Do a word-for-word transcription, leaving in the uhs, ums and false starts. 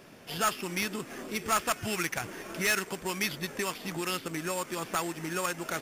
assumido em praça pública, que era o compromisso de ter uma segurança melhor, ter uma saúde melhor, uma educação